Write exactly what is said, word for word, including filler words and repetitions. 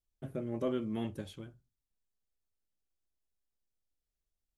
فالموضوع بيبقى ممتع شوية.